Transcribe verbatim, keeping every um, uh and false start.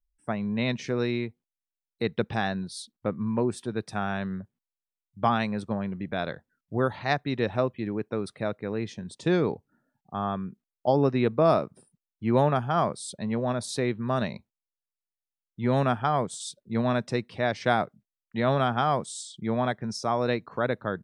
financially, it depends, but most of the time, buying is going to be better. We're happy to help you with those calculations too. Um, all of the above. You own a house and you want to save money. You own a house, you want to take cash out. You own a house, you want to consolidate credit card